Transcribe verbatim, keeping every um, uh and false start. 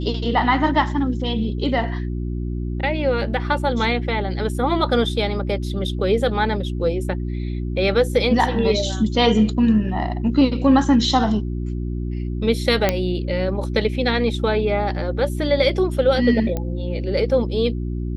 ايه، لا انا عايزه ارجع ثانوي تاني، ايه ده. ايوه ده حصل معايا فعلا، بس هو ما كانوش يعني ما كانتش مش كويسه بمعنى مش كويسه، هي بس انتي لا مش مش لازم تكون، ممكن يكون مثلا مش شبهي. مش شبهي، آه، مختلفين عني شويه، آه، بس اللي لقيتهم في الوقت ده، امم. يعني اللي لقيتهم ايه